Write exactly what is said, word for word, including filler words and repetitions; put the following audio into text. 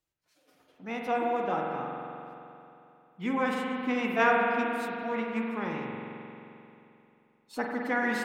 I'm anti-war dot com. U S U K vow to keep supporting Ukraine. Secretary of